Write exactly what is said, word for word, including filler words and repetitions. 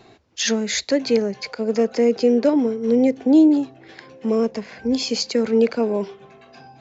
Джой, что делать, когда ты один дома, но нет ни ни матов, ни сестер, никого?